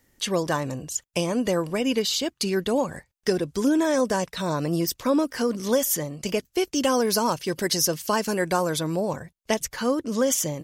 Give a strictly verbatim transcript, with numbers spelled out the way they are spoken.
natural diamonds, and they're ready to ship to your door. Go to Blue Nile dot com and use promo code LISTEN to get fifty dollars off your purchase of five hundred dollars or more. That's code LISTEN